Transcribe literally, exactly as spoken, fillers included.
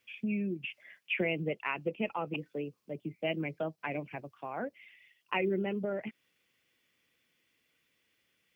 huge transit advocate. Obviously, like you said, myself, I don't have a car. I remember